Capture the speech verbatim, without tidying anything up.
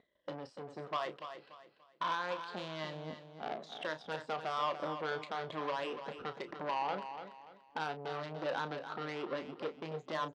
in the sense of like, I can uh, stress myself out over trying to write the perfect blog, uh, knowing that I'm gonna create, like, get things down